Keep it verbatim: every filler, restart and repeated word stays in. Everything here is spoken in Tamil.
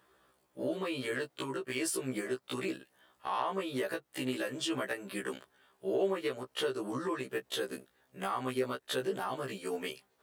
ஊமை எழுத்தொடு பேசும் எழுத்துரில் ஆமை யகத்தினில் அஞ்சு மடங்கிடும் ஓமயமுற்றது உள்ளொளி பெற்றது நாமயமற்றது நாமறியோமே.